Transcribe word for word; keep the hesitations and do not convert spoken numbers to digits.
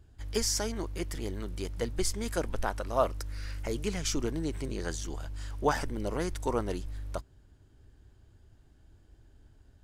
الساينو اتريال نود ديت ده البيس ميكر بتاعت الهارت، هيجي لها شريانين اتنين يغذوها، واحد من الرايت كوروناري